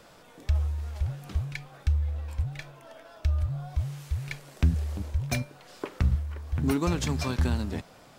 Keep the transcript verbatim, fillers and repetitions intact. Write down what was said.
물건을 좀 구할까 하는데